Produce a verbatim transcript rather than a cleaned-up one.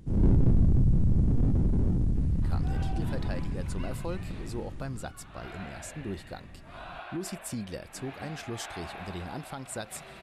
Kam der Titelverteidiger zum Erfolg, so auch beim Satzball im ersten Durchgang. Lucy Ziegler zog einen Schlussstrich unter den Anfangssatz,